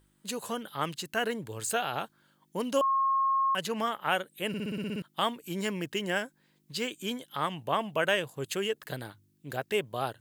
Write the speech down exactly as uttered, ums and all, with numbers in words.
ᱡᱚᱠᱷᱚᱱ ᱟᱢ ᱪᱮᱛᱟᱱ ᱨᱮᱧ ᱵᱷᱚᱨᱥᱟᱜᱼᱟ ᱩᱱᱫᱚ ᱟᱸᱡᱚᱢᱟ ᱟᱨ ᱮᱱ ᱟᱢ ᱤᱧᱮᱢ ᱢᱤᱛᱟᱹᱧᱟ ᱡᱮ ᱤᱧ ᱟᱢ ᱵᱟᱢ ᱵᱟᱰᱟᱭ ᱦᱚᱪᱚᱭᱮᱫ ᱠᱟᱱᱟ᱾ (ᱜᱟᱛᱮ ᱵᱟᱨ)